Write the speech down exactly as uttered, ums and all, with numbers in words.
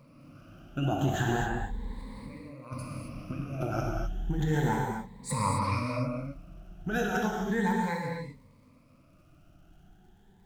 มึงบอกกี่ครั้งแล้วไม่ได้รักสามครั้งไม่ได้รักก็ไม่ได้รักไง